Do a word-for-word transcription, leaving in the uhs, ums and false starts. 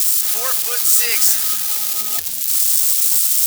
Four foot six.